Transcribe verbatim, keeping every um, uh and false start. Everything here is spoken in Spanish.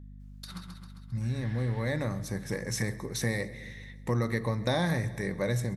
Sí, muy bueno. Se, se- se escu- se- por lo que contás, este, parece